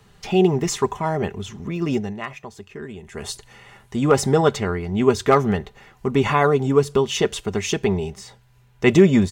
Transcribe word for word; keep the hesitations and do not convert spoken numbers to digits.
Obtaining this requirement was really in the national security interest. The U S military and U S government would be hiring U S-built ships for their shipping needs. They do use